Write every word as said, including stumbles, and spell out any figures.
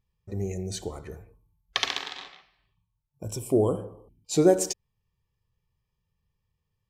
me in the squadron. That's a four. So that's